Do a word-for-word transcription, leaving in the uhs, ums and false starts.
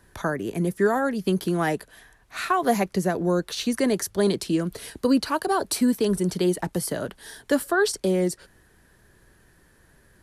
party. And if you're already thinking like, how the heck does that work? She's going to explain it to you. But we talk about two things in today's episode. The first is